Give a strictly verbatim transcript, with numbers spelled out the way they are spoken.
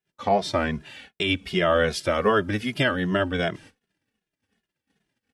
call sign A P R S dot org. But if you can't remember that,